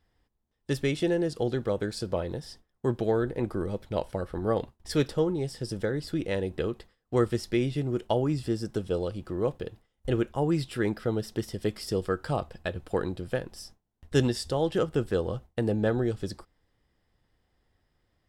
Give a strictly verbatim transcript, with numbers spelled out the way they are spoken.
Vespasian and his older brother Sabinus were born and grew up not far from Rome. Suetonius has a very sweet anecdote where Vespasian would always visit the villa he grew up in, and would always drink from a specific silver cup at important events. The nostalgia of the villa and the memory of his